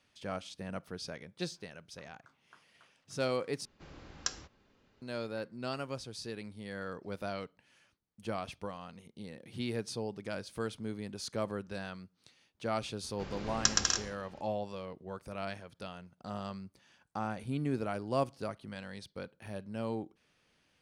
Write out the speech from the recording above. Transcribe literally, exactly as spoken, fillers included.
Josh, stand up for a second. Just stand up and say hi. So it's know that none of us are sitting here without Josh Braun. He, he had sold the guy's first movie and discovered them. Josh has sold the lion's share of all the work that I have done. Um, uh, he knew that I loved documentaries, but had no